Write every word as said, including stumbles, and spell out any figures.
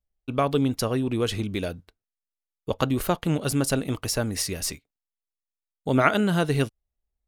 البعض من تغير وجه البلاد، وقد يفاقم أزمة الانقسام السياسي. ومع أن هذه